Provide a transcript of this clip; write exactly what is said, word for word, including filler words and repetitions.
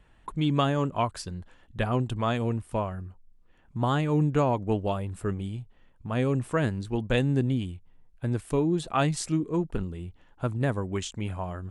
me my own oxen down to my own farm. My own dog will whine for me, my own friends will bend the knee, and the foes I slew openly have never wished me harm.